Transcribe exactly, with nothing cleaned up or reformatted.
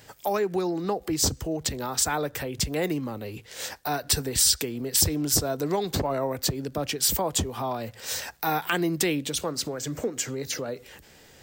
I will not be supporting us allocating any money uh, to this scheme. It seems uh, the wrong priority. The budget's far too high. Uh, and indeed, just once more, it's important to reiterate,